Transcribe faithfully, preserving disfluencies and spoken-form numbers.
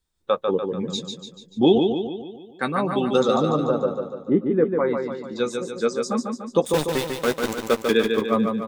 Бұл канал бұл даже анманда екі пайыз жазасам тоқсан пайыз результат береді тұрған